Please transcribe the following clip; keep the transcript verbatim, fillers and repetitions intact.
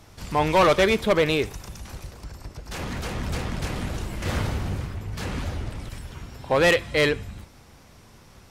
Mongolo, te he visto venir. Joder, el...